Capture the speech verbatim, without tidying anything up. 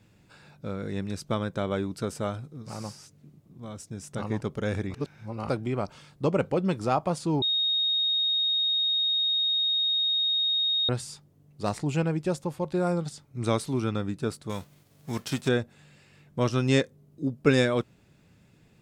jemne spamätávajúca sa z, vlastne z takejto prehry. Ono tak býva. Dobre, poďme k zápasu. Zaslúžené víťazstvo forty-niners? Zaslúžené víťazstvo. Určite. Možno nie úplne